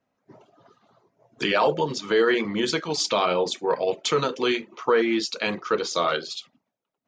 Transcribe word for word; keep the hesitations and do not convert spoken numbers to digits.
The album's varying musical styles were alternately praised and criticized.